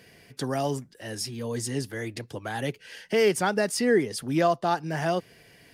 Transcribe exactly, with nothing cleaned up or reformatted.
Darrell, as he always is, very diplomatic. Hey, it's not that serious. We all thought in the health